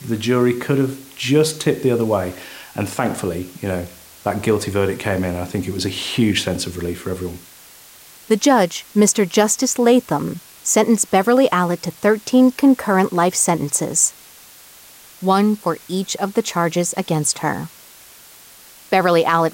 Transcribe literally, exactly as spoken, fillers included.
the jury could have just tipped the other way. And thankfully, you know, that guilty verdict came in. I think it was a huge sense of relief for everyone. The judge, Mister Justice Latham, sentenced Beverly Allitt to thirteen concurrent life sentences, one for each of the charges against her. Beverly Allitt